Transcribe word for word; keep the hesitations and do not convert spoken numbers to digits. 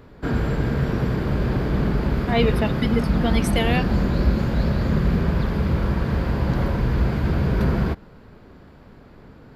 Ah, il veut faire que des trucs en extérieur.